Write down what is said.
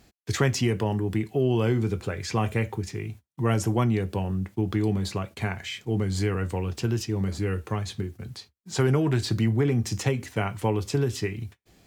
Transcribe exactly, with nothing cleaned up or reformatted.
the twenty-year bond will be all over the place like equity, whereas the one-year bond will be almost like cash, almost zero volatility, almost zero price movement. So in order to be willing to take that volatility,